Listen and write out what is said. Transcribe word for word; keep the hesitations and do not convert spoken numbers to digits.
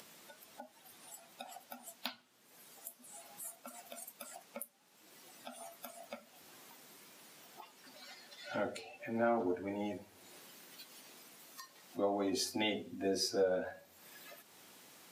Okay, and now what we need, we always need this uh,